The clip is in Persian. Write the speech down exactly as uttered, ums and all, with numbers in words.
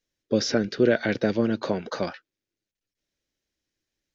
با سنتور اردوان کامکار